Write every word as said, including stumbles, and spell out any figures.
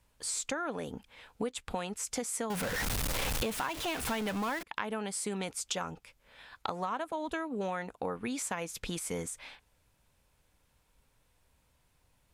sterling, which points to silver. If I can't find a mark, I don't assume it's junk. A lot of older, worn, or resized pieces